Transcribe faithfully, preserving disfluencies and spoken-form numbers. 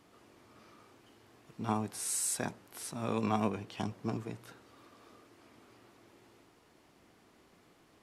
But now it's set, so now I can't move it.